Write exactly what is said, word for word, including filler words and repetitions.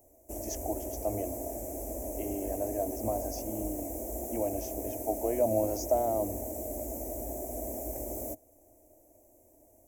discursos también eh, a las grandes masas y, y bueno, es, es un poco, digamos, hasta